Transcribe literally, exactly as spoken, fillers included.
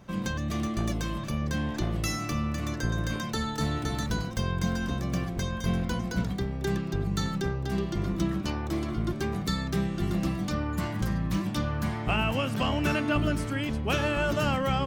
I was born in a Dublin street where the